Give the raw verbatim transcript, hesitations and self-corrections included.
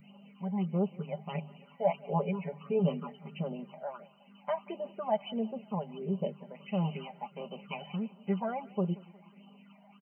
would adversely affect sick or injured crew members returning to Earth. After the selection of the Soyuz as the return vehicle for this mission, designs for the